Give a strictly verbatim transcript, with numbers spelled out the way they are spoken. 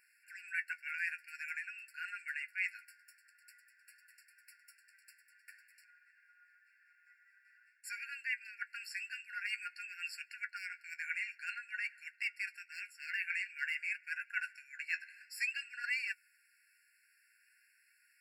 உள்ளிட்ட பல்வேறு பகுதிகளிலும் கனமழை பெய்தது. சிவகங்கை மாவட்டம் சிங்கம்புணரி மற்றும் அதன் சுற்றுவட்டார பகுதிகளில் கனமழை கொட்டி தீர்த்ததால் சாலைகளில் மழைநீர் பெருக்கெடுத்து ஓடியது. சிங்கம்புணரி